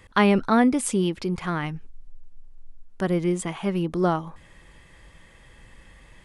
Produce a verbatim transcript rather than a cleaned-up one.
I am undeceived in time, but it is a heavy blow.